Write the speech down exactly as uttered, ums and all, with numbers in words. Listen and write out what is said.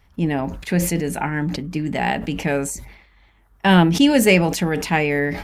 you know, twisted his arm to do that because um, he was able to retire